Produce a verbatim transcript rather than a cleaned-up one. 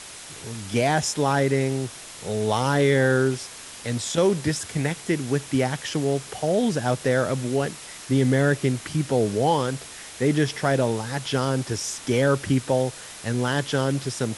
gaslighting, liars, and so disconnected with the actual polls out there of what the American people want. They just try to latch on to scare people and latch on to some